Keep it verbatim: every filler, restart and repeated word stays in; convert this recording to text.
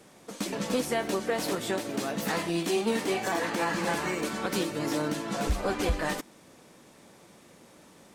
Me say for press for sure. I be the new take a car. What it goes on? What take a